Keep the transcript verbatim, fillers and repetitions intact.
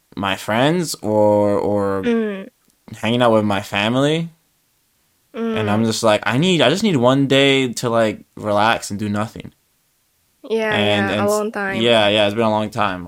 my friends or or mm. hanging out with my family. Mm. And I'm just like, I need, I just need one day to like relax and do nothing. Yeah, and, yeah, and, a long time. Yeah, yeah, it's been a long time.